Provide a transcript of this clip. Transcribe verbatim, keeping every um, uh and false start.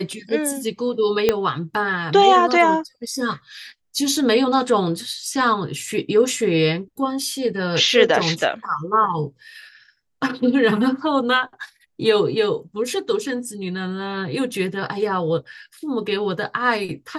觉得自嗯，己孤独，没有玩伴，对呀，没有那种对呀，就像，就是没有那种就是像血有血缘关系的是的，是这种去的，打闹。然后呢，有有不是独生子女的呢，又觉得哎呀，我父母给我的爱